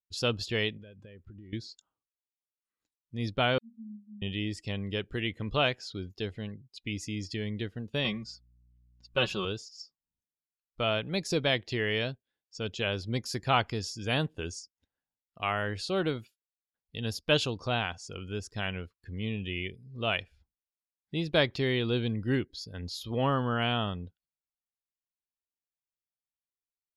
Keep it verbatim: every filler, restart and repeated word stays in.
substrate that they produce. And these biocommunities can get pretty complex with different species doing different things, specialists. But myxobacteria, such as Myxococcus xanthus, are sort of in a special class of this kind of community life. These bacteria live in groups and swarm around.